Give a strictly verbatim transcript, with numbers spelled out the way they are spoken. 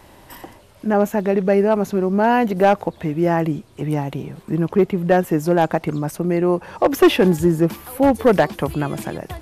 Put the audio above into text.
n'abasagali bayira amasomero mangi gakopa ebyali ebyali bino creative dances zola akati mu masomero. Obsessions is a full product of Namasagali.